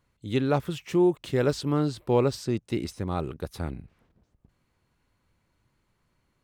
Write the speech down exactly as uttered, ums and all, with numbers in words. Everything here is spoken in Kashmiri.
یہِ لفٕظ چھُ کھیلَس منٛز پولَس سۭتۍ تہِ استعمال گژھَان۔